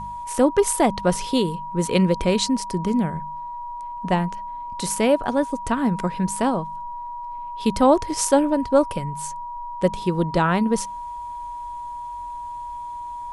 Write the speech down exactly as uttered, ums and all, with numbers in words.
So beset was he with invitations to dinner that, to save a little time for himself, he told his servant Wilkins that he would dine with